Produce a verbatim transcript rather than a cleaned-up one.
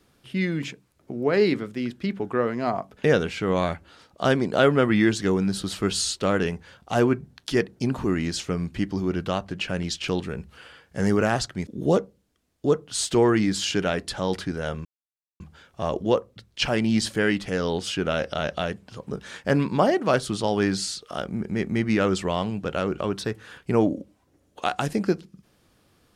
huge wave of these people growing up. Yeah, there sure are. I mean, I remember years ago when this was first starting, I would get inquiries from people who had adopted Chinese children, and they would ask me, what what stories should I tell to them? Uh, what Chinese fairy tales should I, I, I tell them? And my advice was always, uh, m- maybe I was wrong, but I would I would say, you know, I, I think that